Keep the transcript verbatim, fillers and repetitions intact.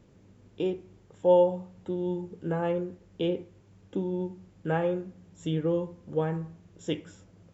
eight four two nine eight two nine zero one six